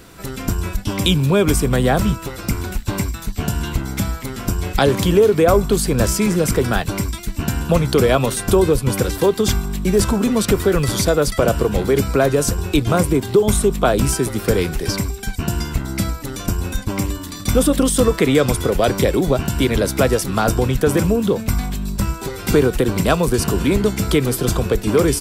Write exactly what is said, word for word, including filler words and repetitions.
Inmuebles en Miami. Alquiler de autos en las Islas Caimán. Monitoreamos todas nuestras fotos y descubrimos que fueron usadas para promover playas en más de doce países diferentes. Nosotros solo queríamos probar que Aruba tiene las playas más bonitas del mundo. Pero terminamos descubriendo que nuestros competidores